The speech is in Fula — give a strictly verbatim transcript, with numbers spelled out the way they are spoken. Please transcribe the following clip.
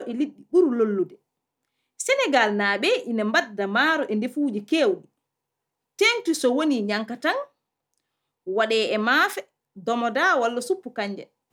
e liɗɗi ɓuri lollude. Sénégal naaɓe ina mbadda maaro e ndefuuji keewɗi. Teŋti so woni ñanka tan, waɗee e maafe, domoda walla suppu kanje.